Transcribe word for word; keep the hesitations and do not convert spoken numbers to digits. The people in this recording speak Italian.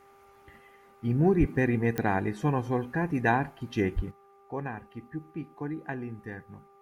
I muri perimetrali sono solcati da archi ciechi, con archi più piccoli all'interno.